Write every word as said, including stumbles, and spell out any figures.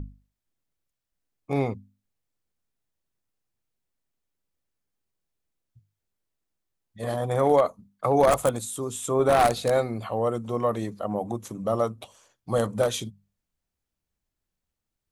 امم. يعني هو هو قفل السوق السوداء عشان حوار الدولار يبقى موجود في البلد وما يبدأش.